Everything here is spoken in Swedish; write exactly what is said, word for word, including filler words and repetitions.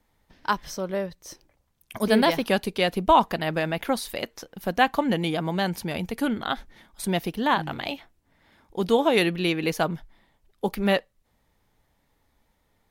Absolut. Och den där fick jag tycka jag tillbaka när jag började med CrossFit. För där kom det nya moment som jag inte kunde. Och som jag fick lära mm. mig. Och då har ju det blivit liksom... Och med